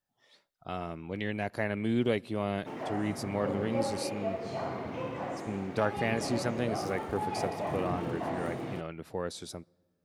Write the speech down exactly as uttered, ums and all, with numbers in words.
Um, when you're in that kind of mood, like you want to read some Lord of the Rings or some some dark fantasy or something, this is like perfect stuff to put on. Or if you're like, you know, into forest or something.